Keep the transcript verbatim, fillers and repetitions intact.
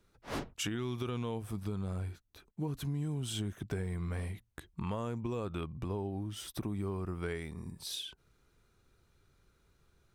Children of the night, what music they make. My blood blows through your veins.